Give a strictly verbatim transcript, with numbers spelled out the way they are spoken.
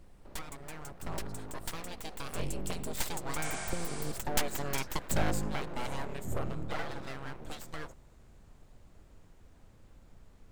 Before we get to hating, can't do shit without opinions. The reason I could trust like that had me from them down there.